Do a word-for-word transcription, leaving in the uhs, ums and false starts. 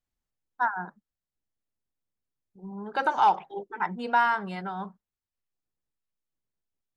ค่ะอืมก็ต้องออกสถานที่บ้างเงี้ยเนาะ